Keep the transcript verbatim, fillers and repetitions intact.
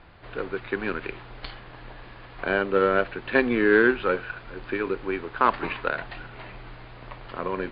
of the community. And uh, after ten years, I, I feel that we've accomplished that. Not only